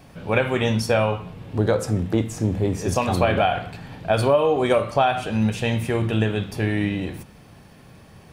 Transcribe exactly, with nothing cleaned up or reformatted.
Whatever we didn't sell, we got some bits and pieces. It's on its way back. As well, we got Clash and Machine Fuel delivered to